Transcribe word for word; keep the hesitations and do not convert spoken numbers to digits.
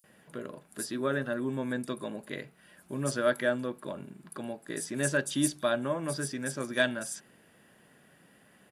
Pero pues igual en algún momento como que uno se va quedando con como que sin esa chispa, ¿no? No sé, sin esas ganas.